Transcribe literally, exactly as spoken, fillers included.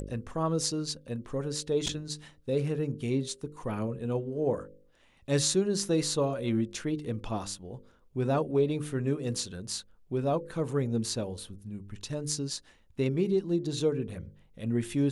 and promises and protestations, they had engaged the crown in a war. As soon as they saw a retreat impossible, without waiting for new incidents, without covering themselves with new pretenses, they immediately deserted him and refused